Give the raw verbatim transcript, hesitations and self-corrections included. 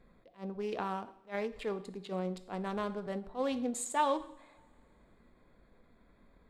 And we are very thrilled to be joined by none other than Polly himself.